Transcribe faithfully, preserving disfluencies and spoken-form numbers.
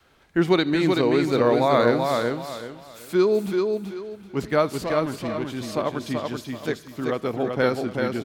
Here's what it means, what it though, means, is that our lives, lives filled, filled with God's with sovereignty, God's which is sovereignty, just thick throughout that whole passage. passage.